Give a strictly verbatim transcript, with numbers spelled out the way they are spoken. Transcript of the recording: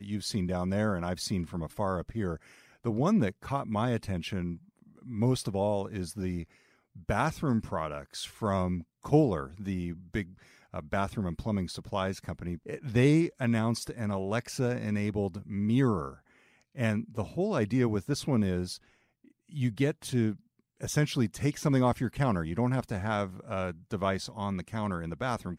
you've seen down there and I've seen from afar up here. The one that caught my attention most of all is the bathroom products from Kohler, the big uh, bathroom and plumbing supplies company. They announced an Alexa-enabled mirror. And the whole idea with this one is you get to essentially take something off your counter. You don't have to have a device on the counter in the bathroom.